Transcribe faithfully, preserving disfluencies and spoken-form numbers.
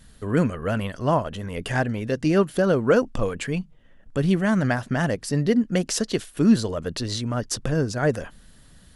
A rumor running at large in the academy that the old fellow wrote poetry, but he ran the mathematics and didn't make such a foozle of it as you might suppose either.